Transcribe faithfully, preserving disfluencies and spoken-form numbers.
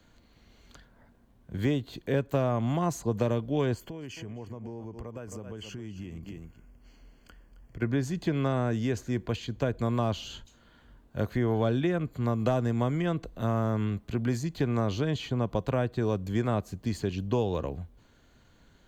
Ведь это масло дорогое, стоящее, можно было бы продать за большие деньги. Приблизительно, если посчитать на наш эквивалент, на данный момент, приблизительно женщина потратила двенадцать тысяч долларов